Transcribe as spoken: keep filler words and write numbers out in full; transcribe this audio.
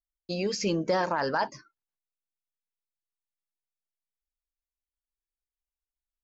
Ius integral bat.